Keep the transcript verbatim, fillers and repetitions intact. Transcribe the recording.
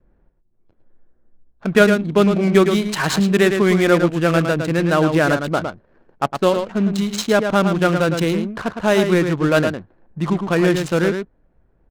한편 이번 공격이 자신들의 소행이라고 주장한 단체는 나오지 않았지만 앞서 현지 시아파 무장단체인 카타이브 헤즈볼라는 미국 관련 시설을